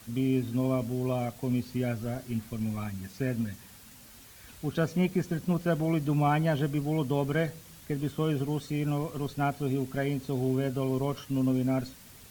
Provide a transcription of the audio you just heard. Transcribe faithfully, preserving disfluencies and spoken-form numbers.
by znova була комісія за інформування. Седме. Учасники стретнуться були думання, že by bolo dobre, keď by Союз Русинов, Руснацов і Українців уведol ročnú novinárskú